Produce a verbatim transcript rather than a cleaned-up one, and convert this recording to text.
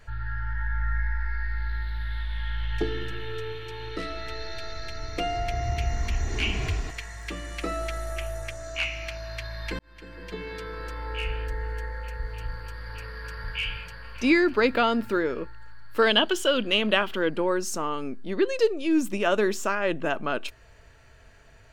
Dear Break On Through, for an episode named after a Doors song, you really didn't use The Other Side that much.